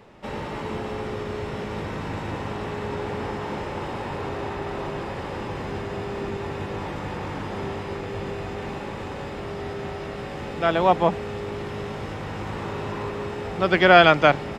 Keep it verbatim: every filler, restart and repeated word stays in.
Dale, guapo. No te quiero adelantar.